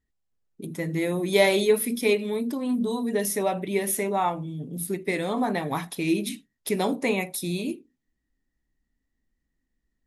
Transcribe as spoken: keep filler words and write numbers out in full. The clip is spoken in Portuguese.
entendeu? E aí eu fiquei muito em dúvida se eu abria, sei lá, um, um fliperama, né, um arcade, que não tem aqui.